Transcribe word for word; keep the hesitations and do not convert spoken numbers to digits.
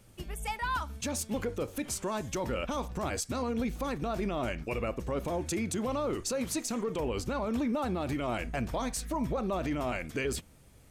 fifty percent off! Just look at the Fitstride jogger. Half price, now only five dollars ninety-nine. What about the Profile T two ten? Save six hundred dollars, now only nine dollars ninety-nine. And bikes from one dollar ninety-nine. There's